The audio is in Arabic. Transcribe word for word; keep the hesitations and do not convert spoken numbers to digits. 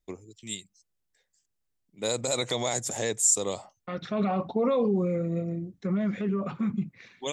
كورة اتنين. ده ده رقم واحد في حياتي الصراحة. هتفرج على الكورة وتمام، حلو قوي.